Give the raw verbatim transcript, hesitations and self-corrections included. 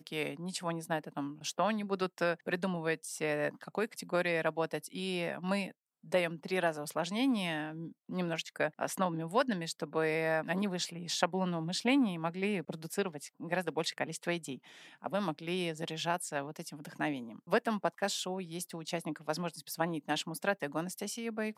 ничего не знают о том, что они будут придумывать, какой категории работать. И мы даем три раза усложнения, немножечко с новыми вводными, чтобы они вышли из шаблонного мышления и могли продуцировать гораздо большее количество идей, а вы могли заряжаться вот этим вдохновением. В этом подкаст-шоу есть у участников возможность позвонить нашему стратегу Анастасии Бейк,